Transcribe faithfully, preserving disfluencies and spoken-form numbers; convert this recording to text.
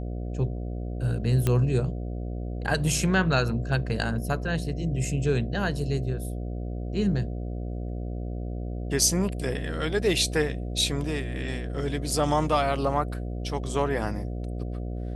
Çok e, beni zorluyor. Ya düşünmem lazım kanka yani. Satranç dediğin düşünce oyunu. Ne acele ediyorsun? Değil mi? Kesinlikle öyle de işte şimdi e, öyle bir zamanda ayarlamak çok zor yani.